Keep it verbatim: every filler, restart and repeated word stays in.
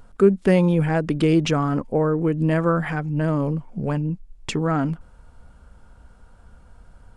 Good thing you had the gauge on, or would never have known when to run.